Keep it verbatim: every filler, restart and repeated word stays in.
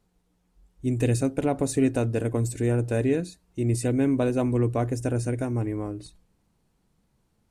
Interessat per la possibilitat de reconstruir artèries, inicialment va desenvolupar aquesta recerca amb animals.